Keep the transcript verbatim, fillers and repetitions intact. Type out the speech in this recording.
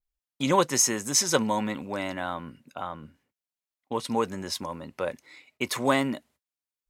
You know what this is? This is a moment when um um well, it's more than this moment, but it's when